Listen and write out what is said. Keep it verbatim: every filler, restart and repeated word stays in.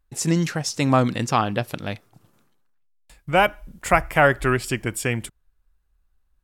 it's an interesting moment in time, definitely. That track characteristic that seemed to